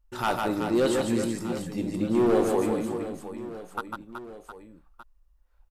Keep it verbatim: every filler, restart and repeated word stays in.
hard, they just use the, the, the new one for you.